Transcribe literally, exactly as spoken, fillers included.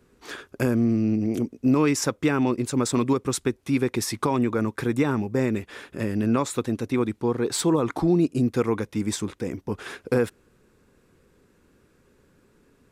Um, noi sappiamo, insomma, sono due prospettive che si coniugano, crediamo bene, eh, nel nostro tentativo di porre solo alcuni interrogativi sul tempo. Eh,